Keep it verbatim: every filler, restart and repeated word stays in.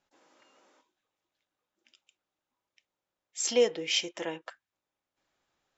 Следующий трек